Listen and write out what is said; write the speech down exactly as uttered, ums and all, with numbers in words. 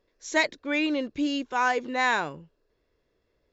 Set green in P five now.